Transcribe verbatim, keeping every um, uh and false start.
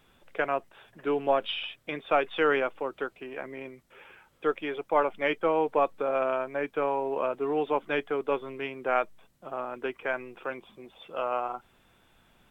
cannot do much inside Syria for Turkey. I mean, Turkey is a part of NATO, but uh, NATO, uh, the rules of NATO doesn't mean that uh, they can, for instance, uh,